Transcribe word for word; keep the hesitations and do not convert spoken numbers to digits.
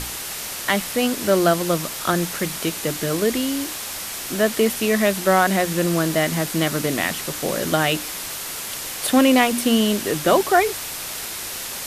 I think the level of unpredictability that this year has brought has been one that has never been matched before. Like twenty nineteen, though crazy,